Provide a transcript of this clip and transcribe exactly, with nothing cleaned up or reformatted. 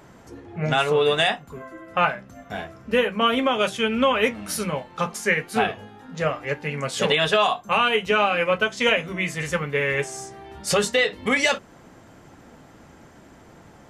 なるほどね。はい。はい。で、まあ今が旬の X の覚醒ツー、はい、じゃあやっていきましょう。やっていきましょう。はい、じゃあ私が エフビースリーセブン です。そして ブイ アップ。